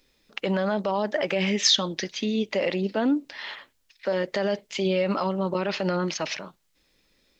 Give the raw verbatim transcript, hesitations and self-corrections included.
ان انا بقعد اجهز شنطتي تقريبا في ثلاث ايام اول ما بعرف ان انا مسافرة.